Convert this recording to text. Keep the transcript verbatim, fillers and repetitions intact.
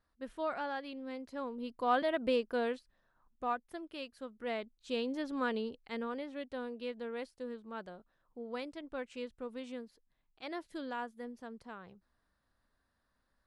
Before Aladdin went home, he called at a baker's, bought some cakes of bread, changed his money, and on his return gave the rest to his mother, who went and purchased provisions enough to last them some time.